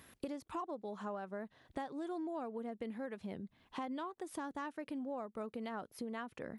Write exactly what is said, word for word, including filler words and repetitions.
It is probable, however, that little more would have been heard of him had not the South African War broken out soon after.